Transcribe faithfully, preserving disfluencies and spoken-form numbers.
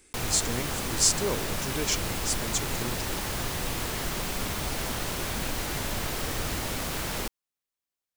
Strength is still a tradition in Spencer County.